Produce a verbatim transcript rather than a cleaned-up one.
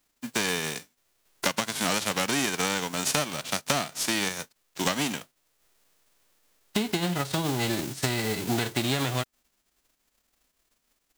de, capaz que es una batalla perdida y tratar de convencerla, ya está, sigue tu camino. Sí, tienes razón, el, se invertiría mejor